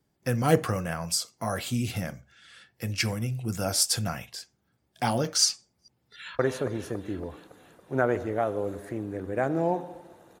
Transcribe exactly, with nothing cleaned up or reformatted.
and my pronouns are he, him. And joining with us tonight, Alex. Por eso es incentivo. Una vez llegado el fin del verano,